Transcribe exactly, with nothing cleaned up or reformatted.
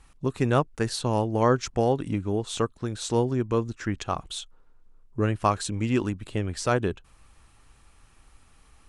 Looking up, they saw a large bald eagle circling slowly above the treetops. Running Fox immediately became excited.